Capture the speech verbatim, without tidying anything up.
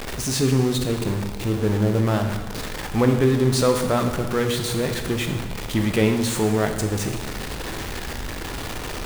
His decision was taken. He had been another man, and when he busied himself about the preparations for the expedition, he regained his former activity.